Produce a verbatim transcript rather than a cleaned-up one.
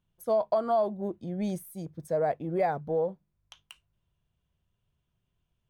sọ ọnụọgụ iri isii pụtara iri abụọ.